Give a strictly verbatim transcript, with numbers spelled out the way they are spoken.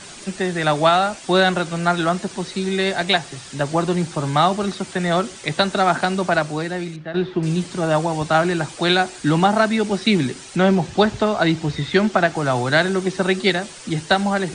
de la UADA puedan retornar lo antes posible a clases. De acuerdo a lo informado por el sostenedor, están trabajando para poder habilitar el suministro de agua potable en la escuela lo más rápido posible. Nos hemos puesto a disposición para colaborar en lo que se requiera y estamos al